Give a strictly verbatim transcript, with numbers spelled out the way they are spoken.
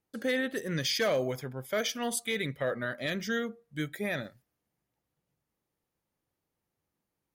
participated in the show with her professional skating partner Andrew Buchanan.